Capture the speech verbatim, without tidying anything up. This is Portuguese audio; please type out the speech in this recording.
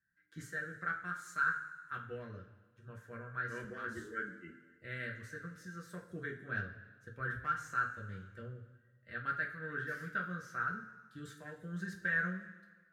que servem para passar a bola de uma forma mais fácil. É, você não precisa só correr com ela, você pode passar também. Então, é uma tecnologia muito avançada que os Falcons esperam